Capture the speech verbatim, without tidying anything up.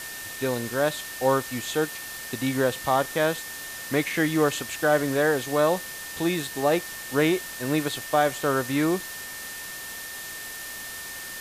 Dylan Gress, or if you search the Degress Podcast. Make sure you are subscribing there as well. Please like, rate, and leave us a five-star review.